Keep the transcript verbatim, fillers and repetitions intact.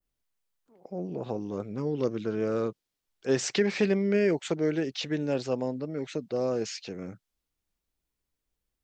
Allah Allah, ne olabilir ya? Eski bir film mi yoksa böyle iki binler zamanında mı yoksa daha eski mi?